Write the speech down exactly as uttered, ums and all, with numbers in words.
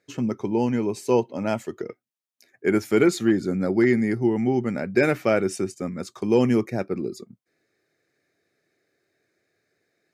from the colonial assault on Africa. It is for this reason that we in the Uhuru movement identify the system as colonial capitalism.